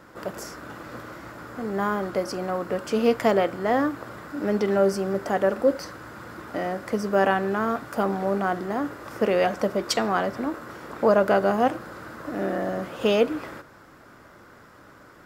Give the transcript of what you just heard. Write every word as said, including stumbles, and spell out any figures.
እና እንደዚህ ነው ወዶች ይሄ ከለለ ምንድነው እዚህ የምታደርጉት ክዝበራና ከሙን አለ ፍሬው ያልተፈጨ ማለት ነው ወረጋጋህር ሄል